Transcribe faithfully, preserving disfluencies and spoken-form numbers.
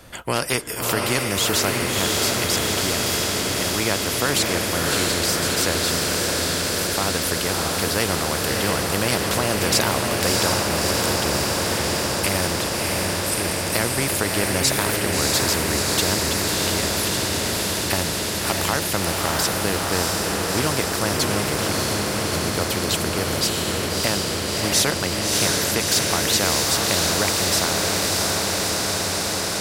Well, it, forgiveness, just like repentance, is a gift. And we got the first gift when Jesus says, Father, forgive them, because they don't know what they're doing. They may have planned this out, but they don't know what they're doing. And every forgiveness afterwards is a redemptive gift. And apart from the cross, the, the, we don't get cleansed, we don't get healed when we go through this forgiveness. And we certainly can't fix ourselves and reconcile